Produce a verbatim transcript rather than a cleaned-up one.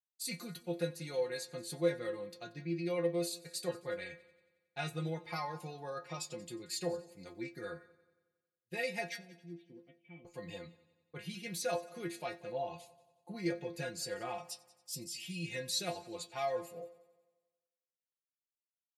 Sicut potentioris consueverunt ad dividioribus extorquere, as the more powerful were accustomed to extort from the weaker. They had tried to extort a cow from him, but he himself could fight them off, quia potens erat, since he himself was powerful.